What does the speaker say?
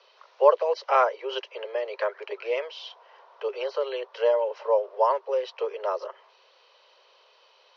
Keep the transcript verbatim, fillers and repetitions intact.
Portals are used in many computer games to instantly travel from one place to another.